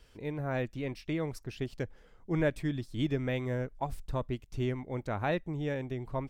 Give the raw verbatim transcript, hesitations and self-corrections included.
Inhalt, die Entstehungsgeschichte und natürlich jede Menge Off-Topic-Themen unterhalten hier in den kommenden